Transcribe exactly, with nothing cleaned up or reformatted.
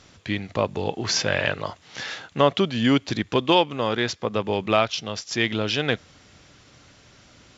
stopinj pa bo vseeno. No, tudi jutri podobno, res pa, da bo oblačnost segla že nekoliko